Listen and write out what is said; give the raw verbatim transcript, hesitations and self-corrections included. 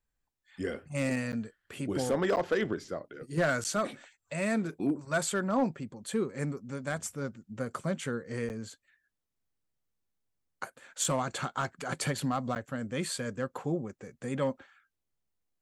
Yeah. And people, with some of y'all favorites out there. Yeah. Some, and Ooh. lesser known people too. And the, that's the, the clincher is, so I, t- I, I texted my black friend. They said they're cool with it. They don't,